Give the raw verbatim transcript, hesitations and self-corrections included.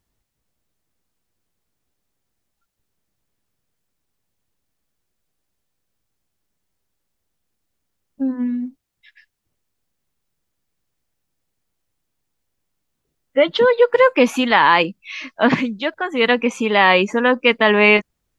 Mm, De hecho, yo creo que sí la hay. Yo considero que sí la hay, solo que tal vez